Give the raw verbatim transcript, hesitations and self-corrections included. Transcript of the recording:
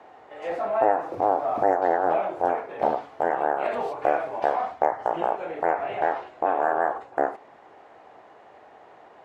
Essa mais é